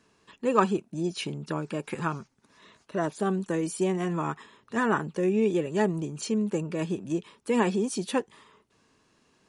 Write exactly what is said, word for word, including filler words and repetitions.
呢個協議存在嘅缺陷。克納森對 C N N 話，德黑蘭對於二零一五年簽訂嘅協議，正係顯示出